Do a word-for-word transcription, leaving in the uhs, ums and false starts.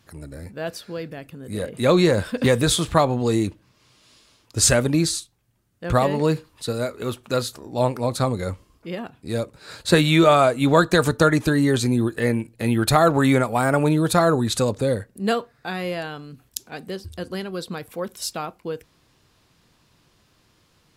in the day. That's way back in the day. Yeah. Oh, yeah. Yeah, this was probably the seventies, okay. probably. So that it was that's a long, long time ago. Yeah. Yep. So you uh, you worked there for thirty-three years and you and and you retired. Were you in Atlanta when you retired, or were you still up there? No, I um, I, this Atlanta was my fourth stop with